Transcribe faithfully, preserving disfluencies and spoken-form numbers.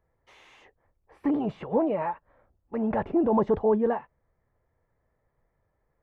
嘘，声音小点，我人家听到没？小桃姨了。